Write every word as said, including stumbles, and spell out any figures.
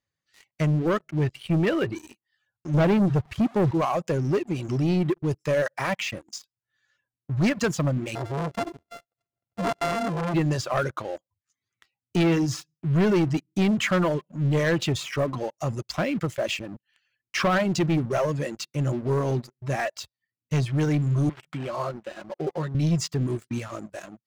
and worked with humility, letting the people who are out there living lead with their actions. We have done some amazing in this article is really the internal narrative struggle of the planning profession trying to be relevant in a world that has really moved beyond them or, or needs to move beyond them.